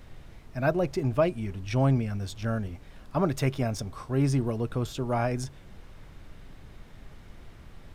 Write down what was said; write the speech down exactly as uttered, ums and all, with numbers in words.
And I'd like to invite you to join me on this journey. I'm going to take you on some crazy roller coaster rides